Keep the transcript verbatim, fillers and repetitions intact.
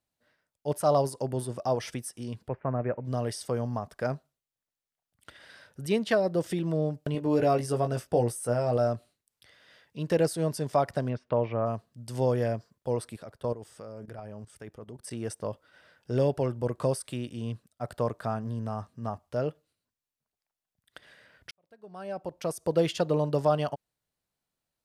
Ocalał z obozu w Auschwitz i postanawia odnaleźć swoją matkę. Zdjęcia do filmu nie były realizowane w Polsce, ale interesującym faktem jest to, że dwoje polskich aktorów grają w tej produkcji. Jest to Leopold Borkowski i aktorka Nina Nattel. czwartego maja podczas podejścia do lądowania